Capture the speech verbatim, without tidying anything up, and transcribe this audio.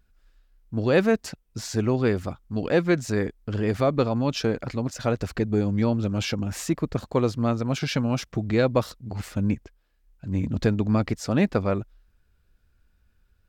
מורעבת זה לא רעבה. מורעבת זה רעבה ברמות שאת לא מצליחה לתפקד ביום יום, זה משהו שמעסיק אותך כל הזמן, זה משהו שממש פוגע בך גופנית. אני נותן דוגמה קיצונית, אבל